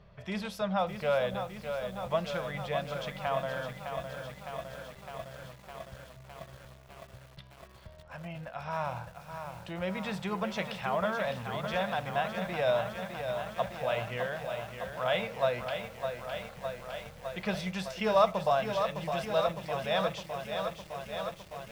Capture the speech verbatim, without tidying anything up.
If these are somehow these good, are somehow, good, are somehow a bunch good, of regen, a bunch of counter, counter, counter, I mean, ah, ah, do we maybe just do a bunch of counter and regen? I mean, that could be a a play here, right? Like, because you just heal up a bunch and you just let them deal damage.